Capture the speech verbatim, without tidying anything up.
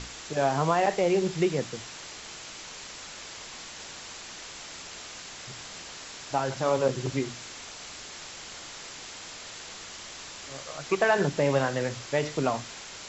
यार हमारे यहाँ तहरी को खिचड़ी कहते हैं। दाल चावल और खिचड़ी। अ, कितना टाइम लगता है बनाने में वेज पुलाव?